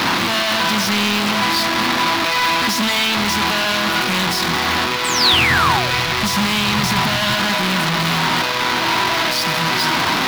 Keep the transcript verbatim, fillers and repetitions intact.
Rare disease. His name is a bird cancer. His name is a bird of